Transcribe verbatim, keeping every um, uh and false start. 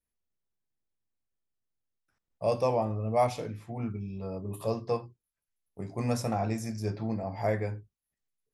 اه طبعا انا بعشق الفول بال- بالخلطة، ويكون مثلا عليه زيت زيتون او حاجة.